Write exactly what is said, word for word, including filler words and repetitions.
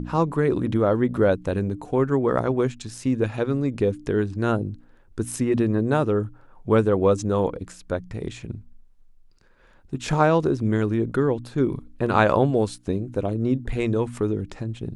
How greatly do I regret that in the quarter where I wish to see the heavenly gift there is none, but see it in another where there was no expectation. The child is merely a girl too, and I almost think that I need pay no further attention.